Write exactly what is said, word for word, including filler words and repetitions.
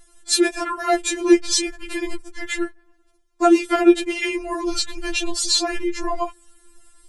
Smith had arrived too late to see the beginning of the picture, but he found it to be a more or less conventional society drama.